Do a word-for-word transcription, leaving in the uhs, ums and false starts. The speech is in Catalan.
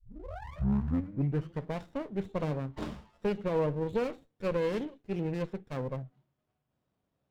Un descapasso disparava, fent creure al burgès que era ell qui li havia fet caure.